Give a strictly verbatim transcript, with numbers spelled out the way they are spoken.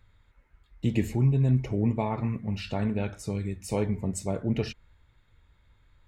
Die gefundenen Tonwaren und Steinwerkzeuge zeugen von zwei unterschiedlichen